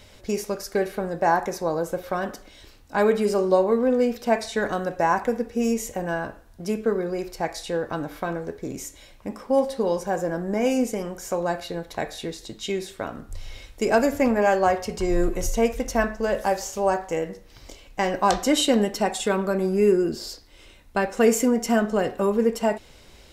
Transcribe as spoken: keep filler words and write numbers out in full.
Piece looks good from the back as well as the front. I would use a lower relief texture on the back of the piece and a deeper relief texture on the front of the piece. And Cool Tools has an amazing selection of textures to choose from. The other thing that I like to do is take the template I've selected and audition the texture I'm going to use by placing the template over the text.